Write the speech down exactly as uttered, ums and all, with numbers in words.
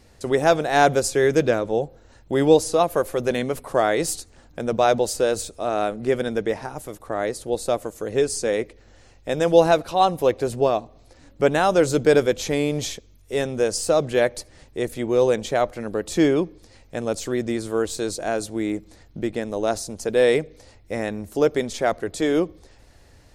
So we have an adversary, the devil. We will suffer for the name of Christ. And the Bible says, uh, given in the behalf of Christ, we'll suffer for His sake. And then we'll have conflict as well. But now there's a bit of a change in the subject, if you will, in chapter number two. And let's read these verses as we begin the lesson today. In Philippians chapter two,